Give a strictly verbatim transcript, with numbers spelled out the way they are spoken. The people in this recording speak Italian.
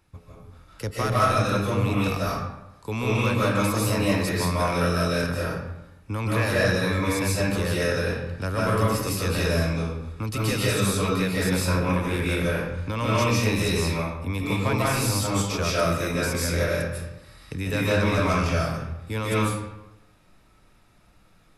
che parla della tua comunità, comunque non costa niente rispondere alla lettera. Non credere come mi sento chiedere la roba che ti sto chiedendo. Non ti chiedo solo che mi servono per vivere, non ho un centesimo, i miei compagni si sono scocciati di darmi sigarette e di darmi da mangiare. Io non